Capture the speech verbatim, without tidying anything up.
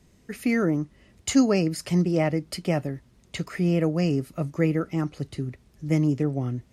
interfering, two waves can be added together to create a wave of greater amplitude than either one.